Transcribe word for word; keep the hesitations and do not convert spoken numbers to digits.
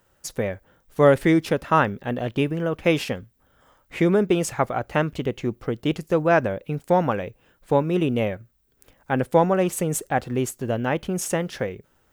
atmosphere for a future time and a given location. Human beings have attempted to predict the weather informally for millennia, and formally since at least the nineteenth century.